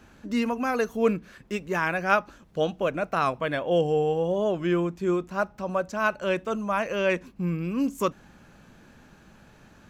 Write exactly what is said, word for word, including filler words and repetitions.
ดีมากๆเลยคุณอีกอย่างนะครับผมเปิดหน้าต่างออกไปเนี่ยโอ้โหวิวทิวทัศน์ธรรมชาติเอ่ยต้นไม้เอ่ยหืมสด